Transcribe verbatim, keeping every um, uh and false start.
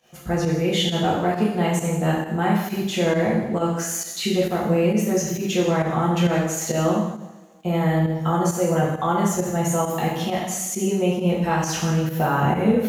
preservation, about recognizing that my future looks two different ways. There's a future where I'm on drugs still, and honestly, when I'm honest with myself, I can't see making it past twenty-five.